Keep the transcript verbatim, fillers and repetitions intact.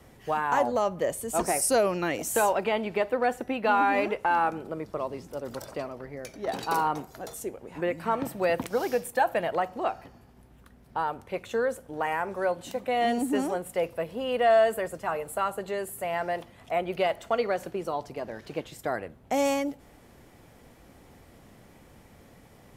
Wow. I love this. This okay. is so nice. So again, you get the recipe guide. Mm-hmm. um, let me put all these other books down over here. Yeah. Um, Let's see what we have. But it comes with really good stuff in it. Like, look. Um, pictures, lamb grilled chicken, mm-hmm. sizzling steak fajitas, there's Italian sausages, salmon, and you get twenty recipes all together to get you started. And